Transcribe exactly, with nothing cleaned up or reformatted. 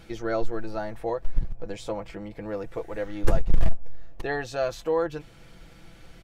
these rails were designed for, but there's so much room you can really put whatever you like in there. There's uh, storage and